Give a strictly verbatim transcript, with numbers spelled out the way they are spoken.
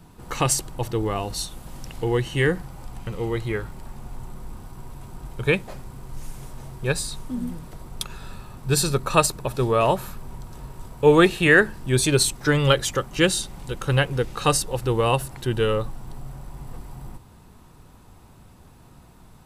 cusp of the wells, over here and over here. Okay? Yes? Mm-hmm. This is the cusp of the valve. Over here, you'll see the string-like structures that connect the cusp of the valve to the